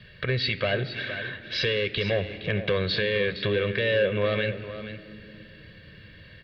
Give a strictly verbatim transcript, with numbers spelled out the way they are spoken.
principal se quemó, entonces tuvieron que nuevamente